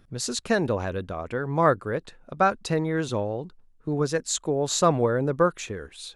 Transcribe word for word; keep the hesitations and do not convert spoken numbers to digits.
Missus Kendall had a daughter, Margaret, about ten years old, who was at school somewhere in the Berkshires.